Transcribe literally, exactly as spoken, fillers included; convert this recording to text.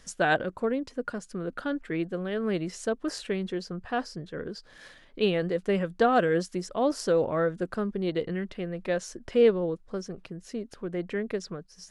is that, according to the custom of the country, the landladies sup with strangers and passengers, and, if they have daughters, these also are of the company to entertain the guests at table with pleasant conceits, where they drink as much as